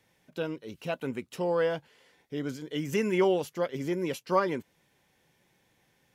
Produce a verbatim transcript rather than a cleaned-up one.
He captained Victoria. He was he's in the all he's in the Australian